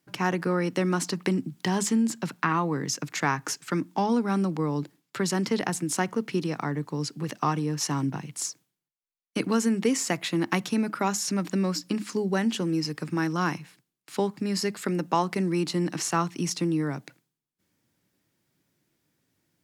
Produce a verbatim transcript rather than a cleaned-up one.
category, there must have been dozens of hours of tracks from all around the world presented as encyclopedia articles with audio sound bites. It was in this section I came across some of the most influential music of my life, folk music from the Balkan region of southeastern Europe.